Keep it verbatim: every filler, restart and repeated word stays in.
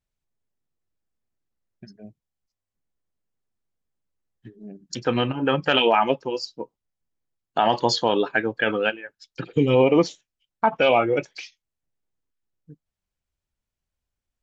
Mhm. مم. انت من النوع لو انت لو عملت وصفه عملت وصفه ولا حاجه وكانت غاليه تاكلها برضه حتى لو عجبتك؟